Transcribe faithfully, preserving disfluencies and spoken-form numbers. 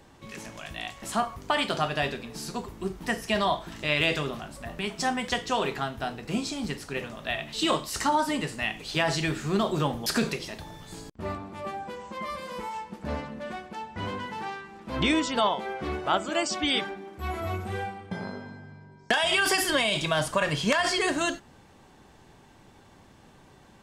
いいですねこれね。さっぱりと食べたい時にすごくうってつけの、えー、冷凍うどんなんですね。めちゃめちゃ調理簡単で電子レンジで作れるので、火を使わずにですね冷や汁風のうどんを作っていきたいと思います。リュウジのバズレシピ、材料説明いきます。これね冷や汁風